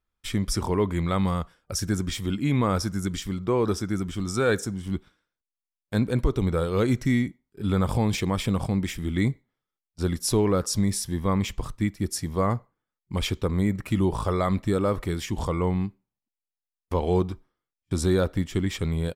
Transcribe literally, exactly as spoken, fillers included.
אנשים פסיכולוגיים, למה עשיתי את זה בשביל אמא, עשיתי את זה בשביל דוד, עשיתי את זה בשביל זה, עשיתי את זה בשביל... אין, אין פה יותר מדי. ראיתי לנכון שמה שנכון בשבילי, זה ליצור לעצמי סביבה משפחתית יציבה, מה שתמיד כאילו חלמתי עליו כאיזשהו חלום ורוד, שזה יהיה העתיד שלי, שאני אהיה